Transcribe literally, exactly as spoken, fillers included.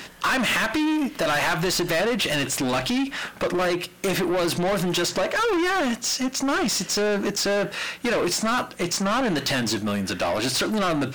I'm happy that I have this advantage and it's lucky, but like if it was more than just like, oh yeah, it's it's nice, it's a it's a you know it's not it's not in the tens of millions of dollars. It's certainly not in the